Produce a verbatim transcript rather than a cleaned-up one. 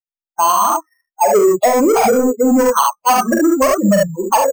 đó. Tại vì em là đi, đi du học không, nước nước mới thì mình cũng phải